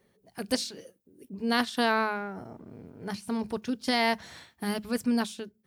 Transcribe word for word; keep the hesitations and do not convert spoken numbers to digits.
Ale też nasza, nasze samopoczucie, powiedzmy nasze